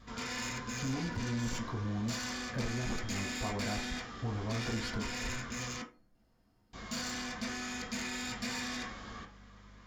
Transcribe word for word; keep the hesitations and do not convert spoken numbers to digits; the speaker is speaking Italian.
Molti nemici comuni rilasciano il power-up una volta distrutti.